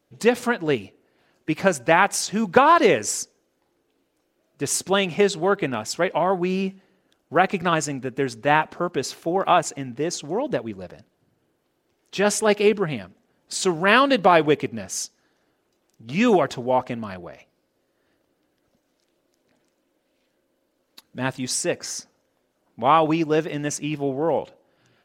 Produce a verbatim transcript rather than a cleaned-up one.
differently because that's who God is, displaying his work in us, right? Are we recognizing that there's that purpose for us in this world that we live in? Just like Abraham, surrounded by wickedness, you are to walk in my way. Matthew six, while we live in this evil world,